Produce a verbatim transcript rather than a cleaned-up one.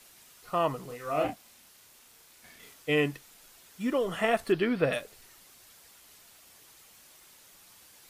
commonly, right? And you don't have to do that.